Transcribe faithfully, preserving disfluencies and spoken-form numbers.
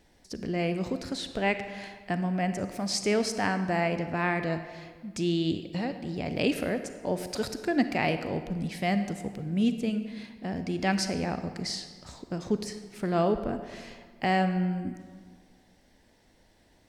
te beleven, goed gesprek, een moment ook van stilstaan bij de waarden die, hè, die jij levert, of terug te kunnen kijken op een event of op een meeting uh, die dankzij jou ook is go- goed verlopen. Um,